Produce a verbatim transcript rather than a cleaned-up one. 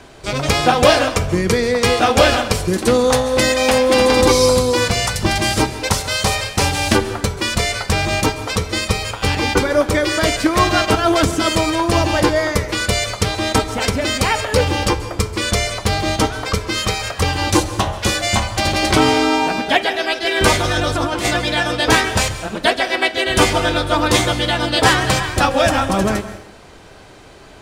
Está buena, bebé, está buena, de todo. Ay, pero que pechuga trajo esa bolúa, payé. Se hace bien. La muchacha que me tiene loco de los ojos lindos, mira dónde va. La muchacha que me tiene loco de los ojos lindos, mira dónde va. Está buena,